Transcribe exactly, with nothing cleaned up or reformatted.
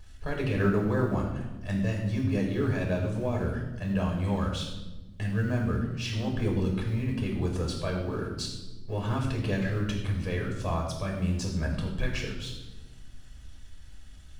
Try to get her to wear one, and then you get your head out of water and don yours. And remember, she won't be able to communicate with us by words. We'll have to get her to convey her thoughts by means of mental pictures.